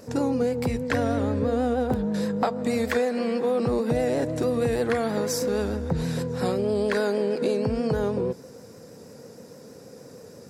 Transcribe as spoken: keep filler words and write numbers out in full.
Tumekitama api venbonu hetuwe rasa hanggang inam